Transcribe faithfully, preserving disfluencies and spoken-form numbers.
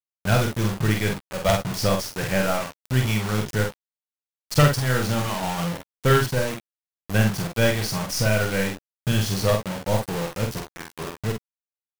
Now they're feeling pretty good about themselves as they head out on a three-game road trip. Starts in Arizona on Thursday, then to Vegas on Saturday, finishes up in Buffalo. That's a pretty good trip.